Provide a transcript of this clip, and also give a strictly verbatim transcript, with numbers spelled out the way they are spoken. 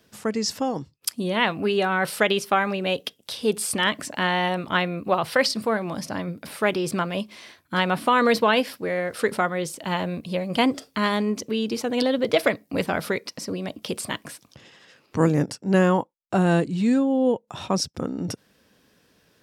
Freddy's Farm. Yeah, we are Freddy's Farm. We make kids snacks. Um, I'm, well, first and foremost, I'm Freddy's mummy. I'm a farmer's wife. We're fruit farmers um, here in Kent, and we do something a little bit different with our fruit. So we make kids snacks. Brilliant. Now, uh, your husband